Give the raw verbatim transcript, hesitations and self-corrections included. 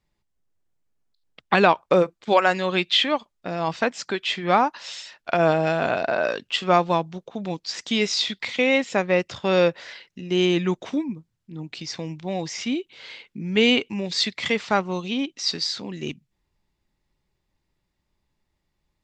Alors, euh, pour la nourriture, euh, en fait, ce que tu as, euh, tu vas avoir beaucoup, bon, tout ce qui est sucré, ça va être euh, les lokoum, donc qui sont bons aussi. Mais mon sucré favori, ce sont les